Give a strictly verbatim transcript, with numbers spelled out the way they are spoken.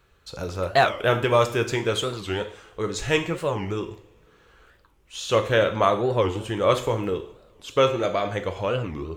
Så altså, ja. Jamen, det var også det, jeg tænkte, der er så tænker, okay, hvis han kan få ham ned, så kan Marco højst sandsynligt også få ham ned. Spørgsmålet er bare, om han kan holde ham nede.